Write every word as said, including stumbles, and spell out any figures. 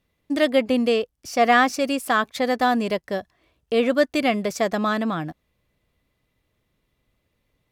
ചണ്ഡീഗഢിന്റെ ശരാശരി സാക്ഷരതാ നിരക്ക് എഴുപത്തിരണ്ട് ശതമാനമാണ്.